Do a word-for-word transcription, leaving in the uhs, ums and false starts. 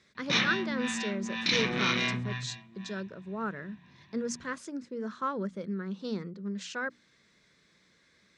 I had gone downstairs at three o'clock to fetch a jug of water and was passing through the hall with it in my hand when a sharp